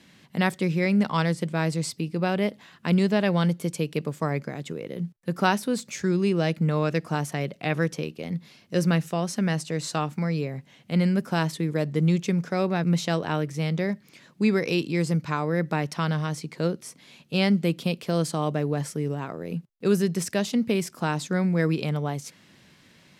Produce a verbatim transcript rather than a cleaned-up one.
And after hearing the honors advisor speak about it, I knew that I wanted to take it before I graduated. The class was truly like no other class I had ever taken. It was my fall semester sophomore year, and in the class we read The New Jim Crow by Michelle Alexander, We Were Eight Years in Power by Ta-Nehisi Coates, and They Can't Kill Us All by Wesley Lowery. It was a discussion-paced classroom where we analyzed